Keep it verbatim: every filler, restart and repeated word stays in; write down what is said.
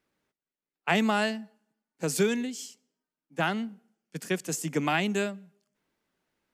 Einmal persönlich, dann betrifft es die Gemeinde